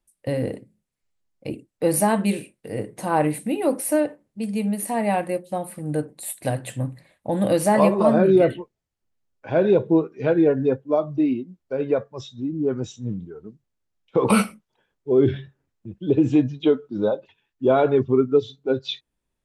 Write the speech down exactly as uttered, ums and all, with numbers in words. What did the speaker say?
E, e, Özel bir e, tarif mi yoksa bildiğimiz her yerde yapılan fırında sütlaç mı? Onu özel Vallahi yapan her yap nedir? her yapı her yerde yapılan değil. Ben yapması değil, yemesini biliyorum. Çok o lezzeti çok güzel. Yani fırında sütlaç